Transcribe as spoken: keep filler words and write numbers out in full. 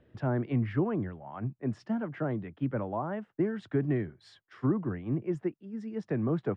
time enjoying your lawn instead of trying to keep it alive? There's good news. TruGreen is the easiest and most